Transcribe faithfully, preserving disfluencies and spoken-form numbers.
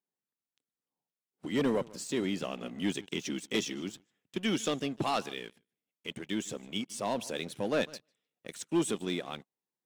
We interrupt the series on the music issues issues to do something positive. Introduce some neat psalm settings for Lent, exclusively on